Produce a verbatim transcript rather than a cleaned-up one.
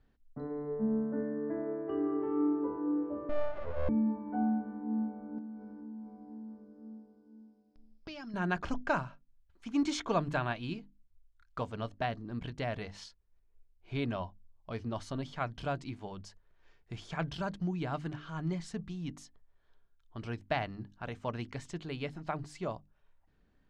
Be am Nana Crwca? Fi di'n disgwyl amdana i? Gofynodd Ben yn bryderus. Heno oedd noson y lladrad i fod, y lladrad mwyaf yn hanes y byd. Ond roedd Ben ar ei ffordd i gystadleuaeth ddawnsio,